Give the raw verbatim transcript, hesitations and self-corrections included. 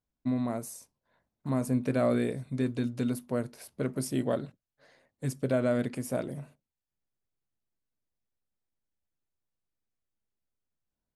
como más, más enterado de, de, de- de los puertos. Pero pues sí, igual, esperar a ver qué sale.